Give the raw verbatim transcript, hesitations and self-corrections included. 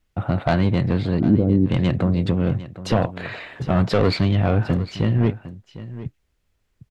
很烦的一点就是遇到一点点动静就会叫，然后叫的声音还会很尖锐。